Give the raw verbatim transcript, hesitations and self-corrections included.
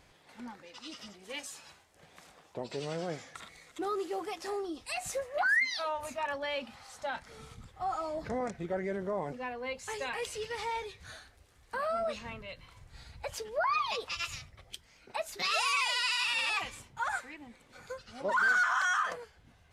Come on, baby, you can do this. Don't get in my way. Melanie, go get Tony. It's right! Oh, we got a leg stuck. Uh-oh. Come on, you gotta get her going. We got a leg stuck. I, I see the head. Oh! Behind it. It's white! It's white! Yes! Oh. Breathing. Oh.